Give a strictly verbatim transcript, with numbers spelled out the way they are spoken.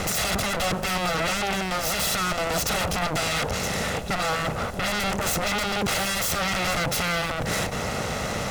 He's talking about being a random musician, and he's talking about, you know, women, this women in Paris and literature.